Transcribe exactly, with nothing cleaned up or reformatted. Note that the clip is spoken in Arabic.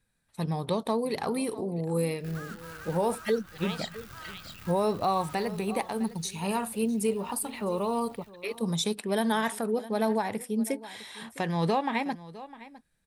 فالموضوع طول قوي و... وهو في بلد بعيدة. هو اه في بلد بعيدة قوي، ما كانش هيعرف ينزل، وحصل حوارات وحاجات ومشاكل، ولا انا عارفة اروح ولا هو عارف ينزل. فالموضوع معاه